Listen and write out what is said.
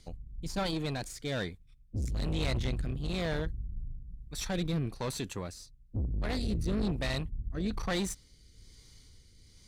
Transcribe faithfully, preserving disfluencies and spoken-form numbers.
He's not even that scary. Slendy Engine, come here. Let's try to get him closer to us. What are you doing, Ben? Are you crazy?